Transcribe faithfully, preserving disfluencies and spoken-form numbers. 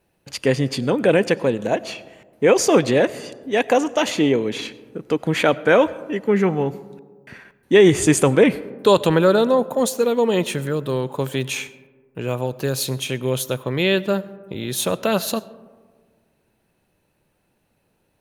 Acho que a gente não garante a qualidade? Eu sou o Jeff e a casa tá cheia hoje. Eu tô com o Chapéu e com o Jumon. E aí, vocês estão bem? Tô, tô melhorando consideravelmente, viu, do Covid. Já voltei a sentir gosto da comida e só tá... só